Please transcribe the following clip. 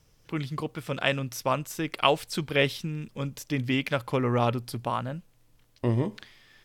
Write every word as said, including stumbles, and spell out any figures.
ursprünglichen Gruppe von einundzwanzig aufzubrechen und den Weg nach Colorado zu bahnen. Mhm.